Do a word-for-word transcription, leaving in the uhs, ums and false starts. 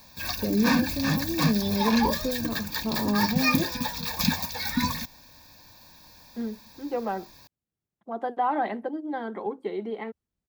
kiểu như cái món mà dân địa phương họ họ hay ăn ấy. Ừ, nói chung là qua tới đó rồi em tính uh, rủ chị đi ăn